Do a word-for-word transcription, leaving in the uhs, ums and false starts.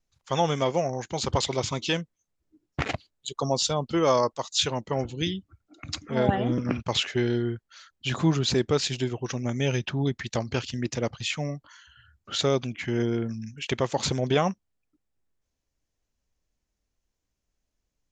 Enfin non, même avant, hein, je pense à partir de la cinquième, j'ai commencé un peu à partir un peu en vrille. Ouais. euh, parce que du coup, je savais pas si je devais rejoindre ma mère et tout. Et puis t'as mon père qui me mettait la pression, tout ça. Donc euh, j'étais pas forcément bien.